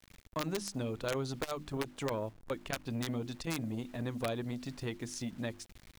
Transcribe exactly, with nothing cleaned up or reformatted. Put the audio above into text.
On this note, I was about to withdraw, but Captain Nemo detained me and invited me to take a seat next